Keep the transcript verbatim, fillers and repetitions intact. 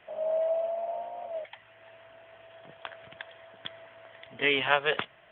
There you have it.